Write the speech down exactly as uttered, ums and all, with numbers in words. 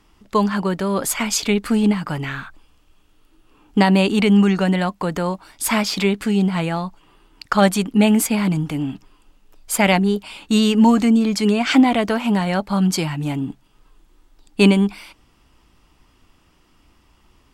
뽕하고도 사실을 부인하거나 남의 잃은 물건을 얻고도 사실을 부인하여 거짓 맹세하는 등 사람이 이 모든 일 중에 하나라도 행하여 범죄하면 이는